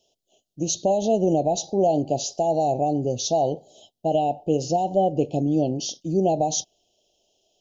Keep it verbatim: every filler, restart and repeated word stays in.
Disposa d'una bàscula encastada arran del sòl per a pesada de camions i una bàscula